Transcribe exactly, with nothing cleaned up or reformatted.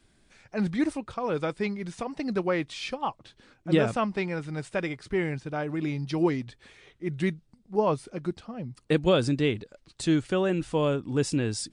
And it's beautiful colors. I think it is something in the way it's shot. And yeah. that's something as an aesthetic experience that I really enjoyed. It did, was a good time. It was, indeed. To fill in for listeners,